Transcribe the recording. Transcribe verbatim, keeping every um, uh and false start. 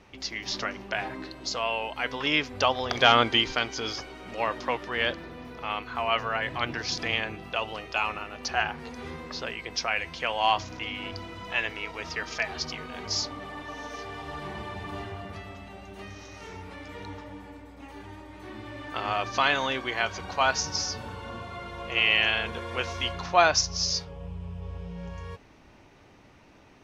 to strike back. So I believe doubling down defense is more appropriate. Um, however, I understand doubling down on attack, so you can try to kill off the enemy with your fast units. Uh, finally, we have the quests, and with the quests,